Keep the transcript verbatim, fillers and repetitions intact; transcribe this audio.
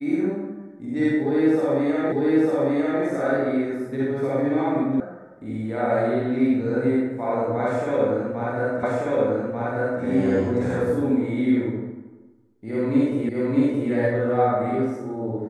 e depois só vem, a- depois só vem a mensagem, e depois só vem uma música. E aí ele ligando e fala, vai chorando, batatinha, vai chorando, batatinha, você sumiu. Eu menti, eu menti, aí quando eu abri o